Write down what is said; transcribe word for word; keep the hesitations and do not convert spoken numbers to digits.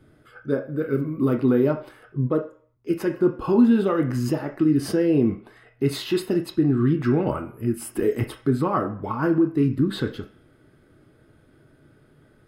that, that like Leia, but it's like the poses are exactly the same. It's just that it's been redrawn. It's it's bizarre. Why would they do such a